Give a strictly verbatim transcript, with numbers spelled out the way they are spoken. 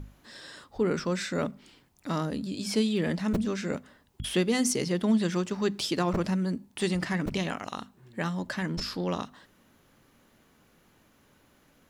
或者说是呃一一些艺人，他们就是随便写一些东西的时候，就会提到说他们最近看什么电影了，然后看什么书了。